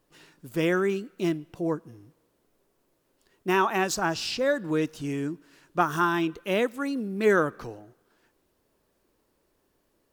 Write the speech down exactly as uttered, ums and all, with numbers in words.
Very important. Now, as I shared with you, behind every miracle